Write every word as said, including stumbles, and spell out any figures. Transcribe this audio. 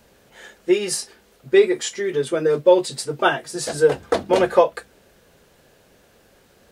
These big extruders, when they were bolted to the backs, this is a monocoque